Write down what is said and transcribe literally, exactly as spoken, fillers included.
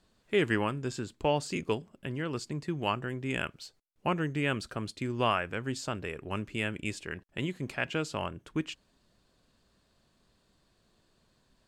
Hey everyone, this is Paul Siegel, and you're listening to Wandering D Ms. Wandering D Ms comes to you live every Sunday at one p.m. Eastern, and you can catch us on Twitch.